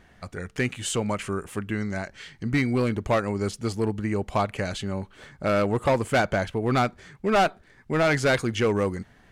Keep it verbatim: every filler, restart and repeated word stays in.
out there. Thank you so much for, for doing that and being willing to partner with us, this little video podcast. You know, uh, we're called the Fatbacks, but we're not, we're not, we're not exactly Joe Rogan.